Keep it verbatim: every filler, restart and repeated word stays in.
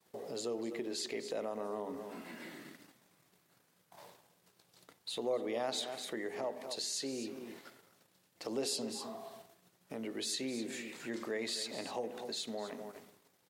as though we could escape that on our own. So, Lord, we ask for your help to see, to listen, and to receive your grace and hope this morning.